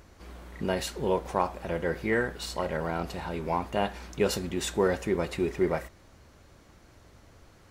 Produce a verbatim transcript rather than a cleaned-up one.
Nice little crop editor here. Slide it around to how you want that. You also can do square, three by two, three by